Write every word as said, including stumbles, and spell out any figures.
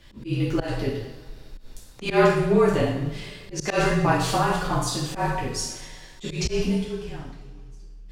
be neglected. The art of war, then, is governed by five constant factors to be taken into account.